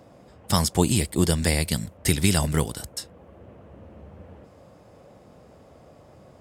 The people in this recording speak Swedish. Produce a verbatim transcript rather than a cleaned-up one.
fanns på Ekuddenvägen till villaområdet.